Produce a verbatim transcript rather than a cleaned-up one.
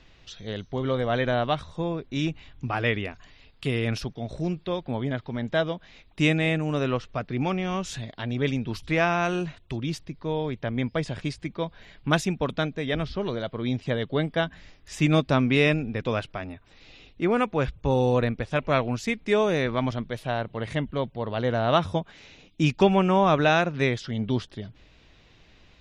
el pueblo de Valera de Abajo y Valeria, que en su conjunto, como bien has comentado, tienen uno de los patrimonios a nivel industrial, turístico y también paisajístico más importante ya no solo de la provincia de Cuenca, sino también de toda España. Y bueno, pues por empezar por algún sitio, eh, vamos a empezar, por ejemplo, por Valera de Abajo y, cómo no, hablar de su industria.